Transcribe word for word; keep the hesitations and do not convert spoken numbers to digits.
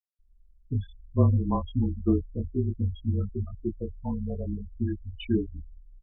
Quando o máximo de dois pontos de continuidade na aplicação é meramente repetitivo.